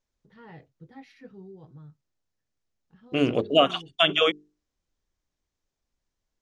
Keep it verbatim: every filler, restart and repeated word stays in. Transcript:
不太不太适合我嘛。然后嗯，我知道，就像忧郁。